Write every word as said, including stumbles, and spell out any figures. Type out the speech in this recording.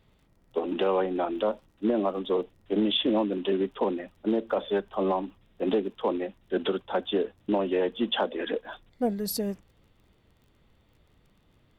돈저와 있는다 내가로 저 미신용된 데비 토네 아니 가세 털람 데비 토네 데들 타지 노예지 차데레 랄레세